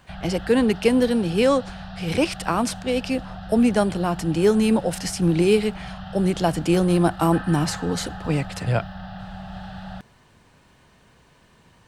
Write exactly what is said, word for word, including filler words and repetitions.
En zij kunnen de kinderen heel gericht aanspreken om die dan te laten deelnemen of te stimuleren om die te laten deelnemen aan naschoolse projecten. Ja.